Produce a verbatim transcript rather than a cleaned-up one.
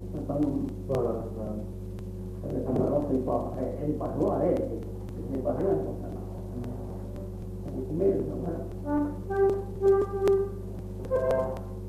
Voilà. Le camarón c'est pas, elle n'est pas joie, elle, ce n'est pas rien pour ça. Elle est combien,